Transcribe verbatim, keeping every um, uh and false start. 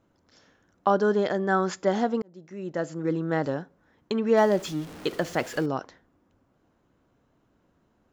Although they announce that having a degree doesn't really matter, in reality, it affects a lot.